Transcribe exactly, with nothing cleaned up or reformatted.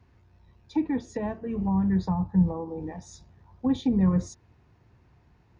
Tigger sadly wanders off in loneliness, wishing there was